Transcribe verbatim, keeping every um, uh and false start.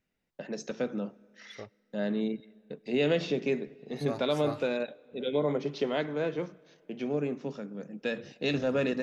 احنا استفدنا. صح يعني هي ماشيه كده. صح طالما انت صح. الامور ما مشيتش معاك بقى، شوف الجمهور ينفخك بقى، انت ايه الغباء ده؟